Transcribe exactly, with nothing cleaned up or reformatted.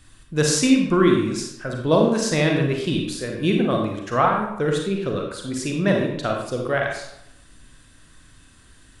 The sea breeze has blown the sand into heaps, and even on these dry, thirsty hillocks we see many tufts of grass.